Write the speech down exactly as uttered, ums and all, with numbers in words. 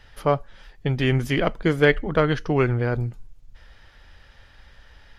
indem sie abgesägt oder gestohlen werden.